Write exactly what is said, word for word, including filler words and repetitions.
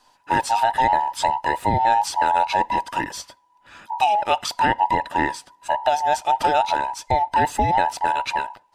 Herzlich willkommen zum Performance Manager Podcast. Dem Experten-Podcast für Business Intelligence und Performance Management.